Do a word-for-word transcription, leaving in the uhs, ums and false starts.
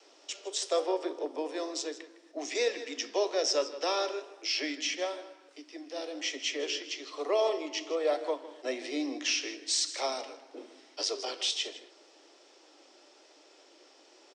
podstawowy obowiązek uwielbić Boga za dar życia i tym darem się cieszyć i chronić Go jako największy skarb. A zobaczcie,